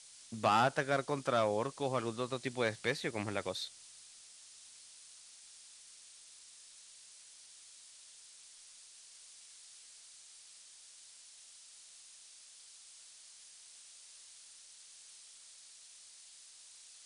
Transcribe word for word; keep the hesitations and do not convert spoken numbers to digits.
Va a atacar contra orcos o algún otro tipo de especie, ¿cómo es la cosa?